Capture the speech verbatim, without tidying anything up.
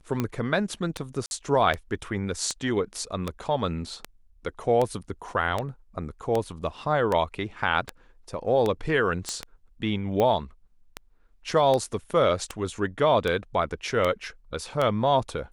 From the commencement of the strife between the Stuarts and the Commons, the cause of the Crown and the cause of the hierarchy had, to all appearance, been one. Charles the First was regarded by the Church as her martyr,